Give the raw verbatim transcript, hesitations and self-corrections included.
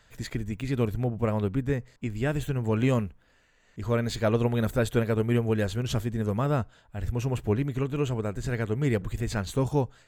της κριτικής για το ρυθμό που πραγματοποιείται η διάθεση των εμβολίων. Η χώρα είναι σε καλό δρόμο για να φτάσει το ένα εκατομμύριο εμβολιασμένους αυτή την εβδομάδα, αριθμός όμως πολύ μικρότερος από τα τέσσερα εκατομμύρια που έχει θέσει σαν στόχο